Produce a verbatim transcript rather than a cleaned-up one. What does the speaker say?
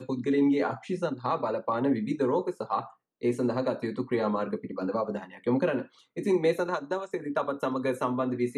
පුද්ගලයන්ගේ අක්ෂි සඳහා බලපාන විවිධ රෝග සහ ඒ සඳහා ගත යුතු ක්‍රියාමාර්ග පිළිබඳව අවධානයක් යොමු කරන්න. ඉතින් මේ සඳහා අද දවසේදී තවත් සමග සම්බන්ධ වී